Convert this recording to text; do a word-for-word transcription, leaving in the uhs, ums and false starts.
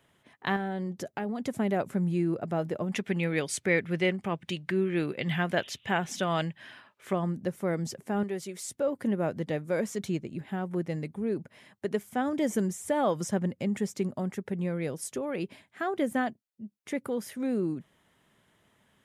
And I want to find out from you about the entrepreneurial spirit within Property Guru and how that's passed on from the firm's founders. You've spoken about the diversity that you have within the group, but the founders themselves have an interesting entrepreneurial story. How does that trickle through?